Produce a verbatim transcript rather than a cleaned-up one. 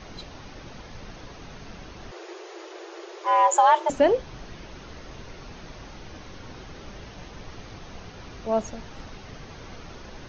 صغار في السن؟ وسط.